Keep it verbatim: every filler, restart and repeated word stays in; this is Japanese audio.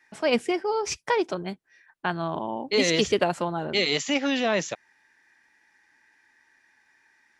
そういう エスエフ をしっかりとね、あの、意識してたらそうなる。いや、エスエフ じゃないですよ。